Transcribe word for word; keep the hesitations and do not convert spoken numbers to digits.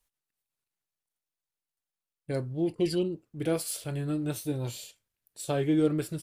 Ya bu çocuğun biraz hani na- nasıl denir? Saygı görmesini